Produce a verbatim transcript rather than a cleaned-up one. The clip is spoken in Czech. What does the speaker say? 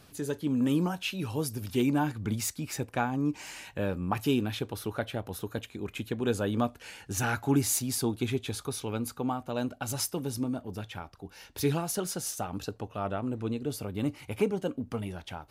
Jsi zatím nejmladší host v dějinách blízkých setkání. Matěj, naše posluchače a posluchačky určitě bude zajímat zákulisí soutěže Československo má talent a zas to vezmeme od začátku. Přihlásil se sám, předpokládám, nebo někdo z rodiny. Jaký byl ten úplný začátek?